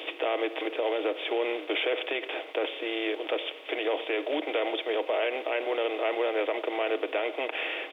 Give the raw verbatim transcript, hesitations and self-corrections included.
damit mit der Organisation beschäftigt, dass sie, und das finde ich auch sehr gut, und da muss ich mich auch bei allen Einwohnerinnen und Einwohnern der Samtgemeinde bedanken,